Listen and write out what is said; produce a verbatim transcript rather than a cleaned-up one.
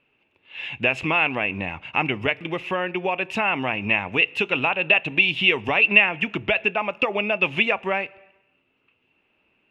That's mine right now. I'm directly referring to all the time right now. It took a lot of that to be here right now. You could bet that I'ma throw another V up, right?